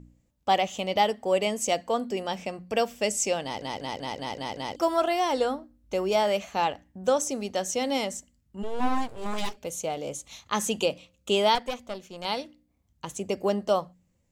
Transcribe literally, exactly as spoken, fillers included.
para generar coherencia con tu imagen profesional. Como regalo, te voy a dejar dos invitaciones muy, muy especiales. Así que quédate hasta el final, así te cuento